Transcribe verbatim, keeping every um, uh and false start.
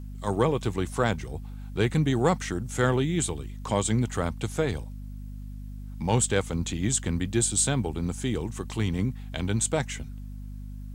are relatively fragile, they can be ruptured fairly easily, causing the trap to fail. Most F and Ts can be disassembled in the field for cleaning and inspection.